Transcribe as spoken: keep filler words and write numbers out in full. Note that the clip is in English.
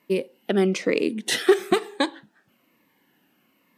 am intrigued.